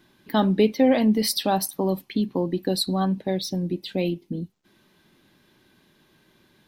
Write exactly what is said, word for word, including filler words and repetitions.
become bitter and distrustful of people because one person betrayed me.